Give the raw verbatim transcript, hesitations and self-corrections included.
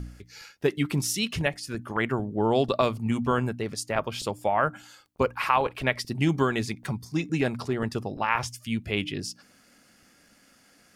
that you can see connects to the greater world of New Bern that they've established so far, but how it connects to New Bern is completely unclear until the last few pages.